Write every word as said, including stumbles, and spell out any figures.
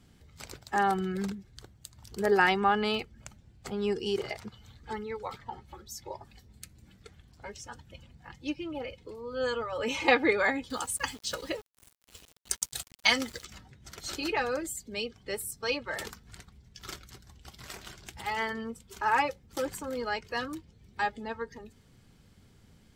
um, the lime on it, and you eat it on your walk home from school or something like that. You can get it literally everywhere in Los Angeles. And Cheetos made this flavor, and I personally like them. I've never con